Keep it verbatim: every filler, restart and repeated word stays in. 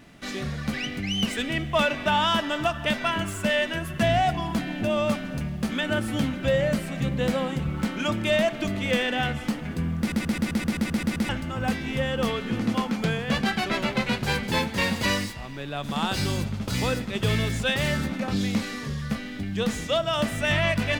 Sin importar no lo que pase en este mundo, me das un beso, yo te doy lo que tú quieras. No la quiero ni un momento. Dame la mano porque yo no sé el camino, yo solo sé que